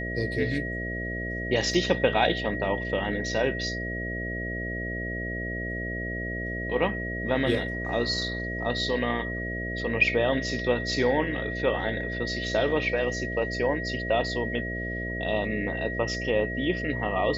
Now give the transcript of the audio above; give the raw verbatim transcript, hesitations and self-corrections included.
denke ich. Mhm. Ja, sicher bereichernd auch für einen selbst. Oder? Wenn man ja. aus, aus so einer so einer schweren Situation, für eine für sich selber schwere Situation, sich da so mit ähm, etwas Kreativen heraus